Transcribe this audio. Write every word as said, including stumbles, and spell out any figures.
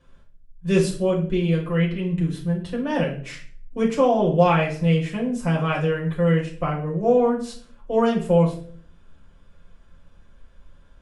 This would be a great inducement to marriage, which all wise nations have either encouraged by rewards or enforced